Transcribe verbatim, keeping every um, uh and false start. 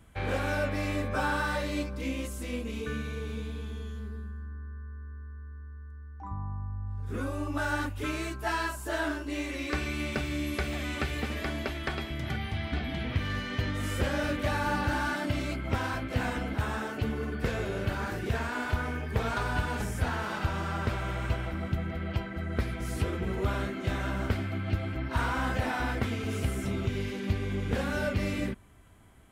Lebih baik di sini. Rumah kita sendiri. Segala nikmat dan anugerah yang kuasa, semuanya ada di sini. Lebih